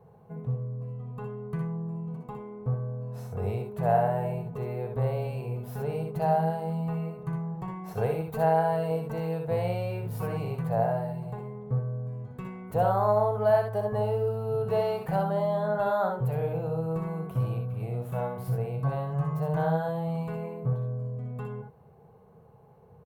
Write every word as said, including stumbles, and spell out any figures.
Sleep tight, dear babe, sleep tight. Sleep tight, dear babe, sleep tight. Don't let the new day coming on through keep you from sleeping tonight.